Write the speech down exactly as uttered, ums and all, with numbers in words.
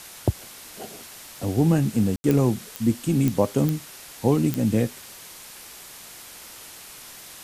A woman in a yellow bikini bottom holding a net